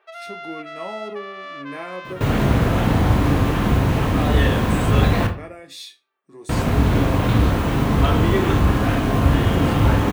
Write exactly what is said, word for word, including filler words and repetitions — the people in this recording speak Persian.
چو گلنار و لب برش رسید.